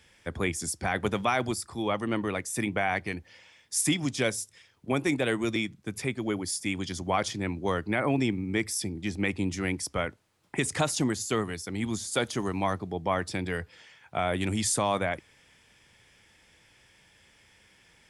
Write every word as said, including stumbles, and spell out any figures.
That place is packed, but the vibe was cool. I remember like sitting back, and Steve was just, one thing that I really, the takeaway with Steve was just watching him work, not only mixing, just making drinks, but his customer service. I mean, he was such a remarkable bartender. Uh, you know, he saw that.